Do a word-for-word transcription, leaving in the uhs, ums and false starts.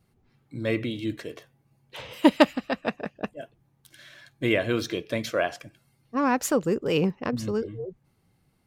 maybe you could. yeah. But yeah, it was good. Thanks for asking. Oh, absolutely. Absolutely. Mm-hmm.